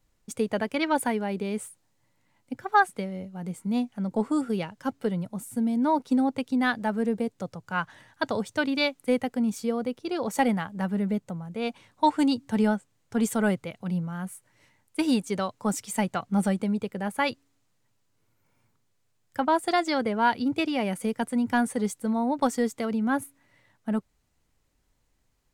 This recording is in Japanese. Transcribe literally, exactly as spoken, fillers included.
していただければ幸いです。でカバースではですね、あのご夫婦やカップルにおすすめの機能的なダブルベッドとか、あとお一人で贅沢に使用できるおしゃれなダブルベッドまで豊富に取り、取り揃えております。ぜひ一度公式サイト覗いてみてください。カバースラジオではインテリアや生活に関する質問を募集しております。